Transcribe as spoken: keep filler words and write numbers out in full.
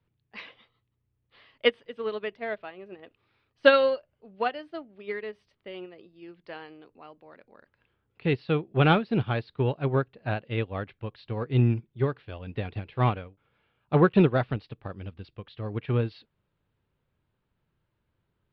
it's, it's a little bit terrifying, isn't it? So what is the weirdest thing that you've done while bored at work? Okay, so when I was in high school, I worked at a large bookstore in Yorkville in downtown Toronto. I worked in the reference department of this bookstore, which was